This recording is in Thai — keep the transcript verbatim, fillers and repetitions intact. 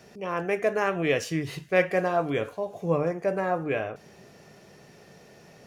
งานแม่งก็น่าเบื่อ ชีวิตแม่งก็น่าเบื่อ ครอบครัวแม่งก็น่าเบื่อ